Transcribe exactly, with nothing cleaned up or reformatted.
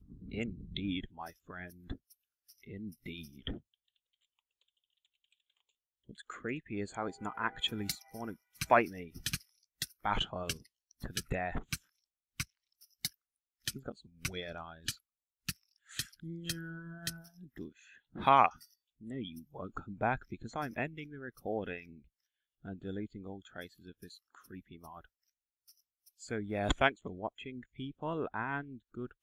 Indeed, my friend. Indeed. What's creepy is how it's not actually spawning. Fight me. Battle to the death. He's got some weird eyes. Ha! No, you won't come back because I'm ending the recording and deleting all traces of this creepy mod. So yeah, thanks for watching, people, and goodbye.